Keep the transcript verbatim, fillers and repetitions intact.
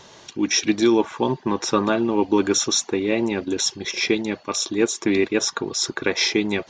Учредила Фонд национального благосостояния для смягчения последствий резкого сокращения